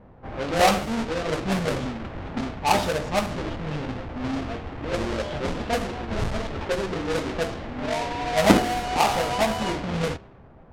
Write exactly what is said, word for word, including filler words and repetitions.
عشرة سنتي عشرة سنتي